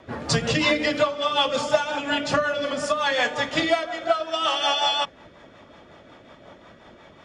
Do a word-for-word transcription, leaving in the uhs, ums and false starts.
Tekiah Gedollah, the sad return of the Messiah. Tekiah Gedollah.